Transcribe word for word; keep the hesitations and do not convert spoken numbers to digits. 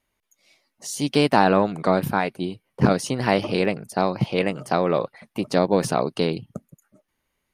司機大佬唔該快啲，頭先喺喜靈洲喜靈洲路跌左部手機